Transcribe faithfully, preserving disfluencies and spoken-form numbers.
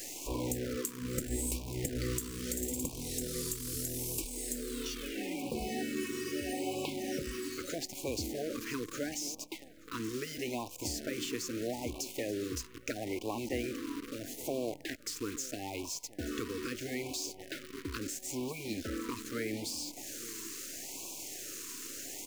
Across the first floor of Hillcrest, and leading off the spacious and light-filled galleried landing are four excellent-sized double bedrooms and three bathrooms